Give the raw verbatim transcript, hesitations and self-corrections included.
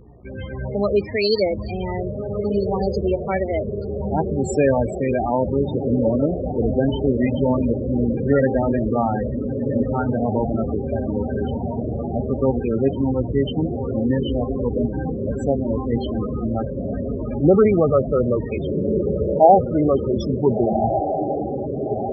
for what we created, and we wanted to be a part of it. After the sale, I stayed at Oliver's with the new owner, but eventually rejoined the team here at Agave and Rye in time to help open up this second location. I took over the original location and Mitch helped open a second location in Mexico. Liberty was our third location. All three locations were booming.